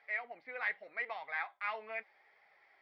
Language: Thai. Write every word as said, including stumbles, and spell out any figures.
เอลผมชื่ออะไรผมไม่บอกแล้วเอาเงิน